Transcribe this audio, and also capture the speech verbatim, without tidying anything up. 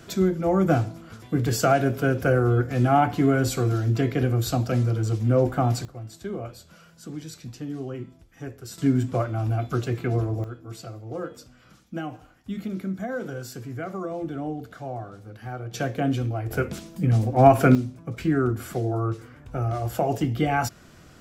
to ignore them. We've decided that they're innocuous or they're indicative of something that is of no consequence to us. So we just continually hit the snooze button on that particular alert or set of alerts. Now, you can compare this if you've ever owned an old car that had a check engine light that, you know, often appeared for uh, a faulty gas.